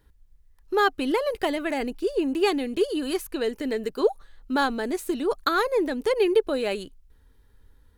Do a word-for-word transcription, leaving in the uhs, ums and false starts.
మా పిల్లలను కలవడానికి ఇండియా నుండి యుఎస్కు వెళ్తున్నందుకు మా మనసులు ఆనందంతో నిండిపోయాయి.